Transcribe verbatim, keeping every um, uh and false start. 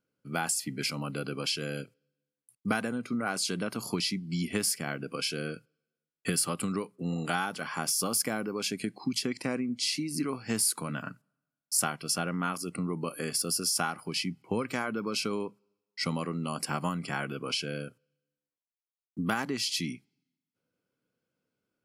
وصفی به شما داده باشه، بدنتون رو از شدت خوشی بی‌حس کرده باشه، حساتون رو اونقدر حساس کرده باشه که کوچکترین چیزی رو حس کنن، سر تا سر مغزتون رو با احساس سرخوشی پر کرده باشه و شما رو ناتوان کرده باشه. بعدش چی؟